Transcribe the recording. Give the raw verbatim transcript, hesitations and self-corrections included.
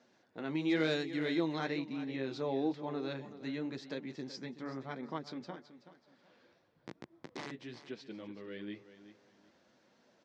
And I mean, you're a you're a young lad, eighteen years old, one of the the youngest debutants I think Durham have had in quite some time. Age is just a number, really.